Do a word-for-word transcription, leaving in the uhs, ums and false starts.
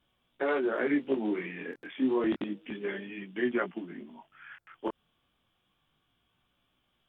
အဲဒါအဲ့ဒီပုဂ္ဂိုလ်ရဲ့စီးပွားရေးပညာရေးဒိဋ္ဌာဖို့တွေကို